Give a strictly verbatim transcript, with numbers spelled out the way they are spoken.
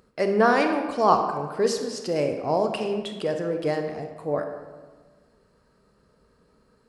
At nine o'clock on Christmas Day, all came together again at court.